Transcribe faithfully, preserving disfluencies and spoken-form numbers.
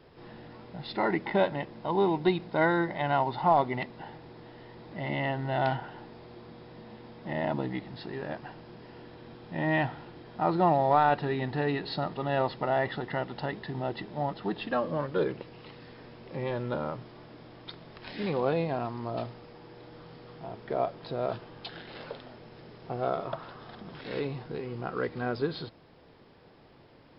I started cutting it a little deep there, and I was hogging it. And, uh, yeah, I believe you can see that. Yeah, I was going to lie to you and tell you it's something else, but I actually tried to take too much at once, which you don't want to do. And, uh, anyway, I'm, uh, I've got, uh, uh, okay, you might recognize this.